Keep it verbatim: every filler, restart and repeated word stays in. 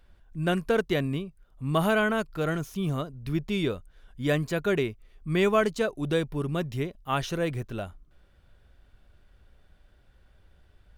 नंतर त्यांनी महाराणा करण सिंह द्वितीय यांच्याकडे मेवाडच्या उदयपूरमध्ये आश्रय घेतला.